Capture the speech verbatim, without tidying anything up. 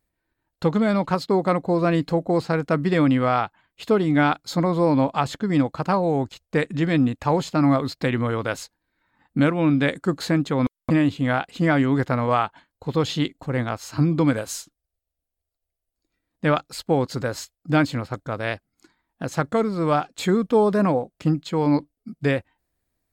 匿名の活動家の口座に投稿されたビデオには、一人がその象の足首の片方を切って地面に倒したのが映っている模様です。メルボルンでクック船長の記念碑が被害を受けたのは今年これがさんどめです。ではスポーツです。男子のサッカーでサッカールズは中東での緊張で